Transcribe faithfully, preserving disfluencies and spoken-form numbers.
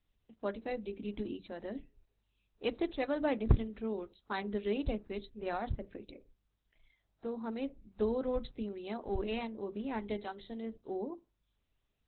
forty-five degrees to each other. If they travel by different roads, find the rate at which they are separated. तो हमें दो roads दी हुई हैं O A and O B and the junction is O.